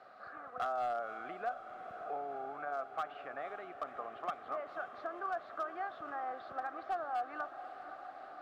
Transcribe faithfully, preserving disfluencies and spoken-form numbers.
Uh, lila o una faixa negra i pantalons blancs, no? Sí, són, són dues colles, una és la camisa de la lila